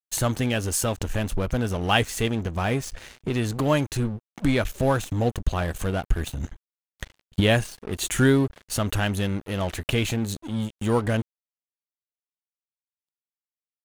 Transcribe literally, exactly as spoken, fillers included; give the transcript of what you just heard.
something as a self-defense weapon, as a life-saving device, it is going to be a force multiplier for that person. Yes, it's true. Sometimes in, in altercations, your gun